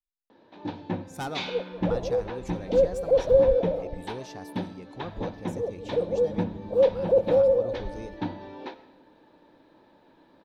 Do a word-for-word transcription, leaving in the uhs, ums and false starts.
سلام، من شهریار چورکچی هستم و شما اپیزود شصت و یک پادکست تکی رو میشنوید.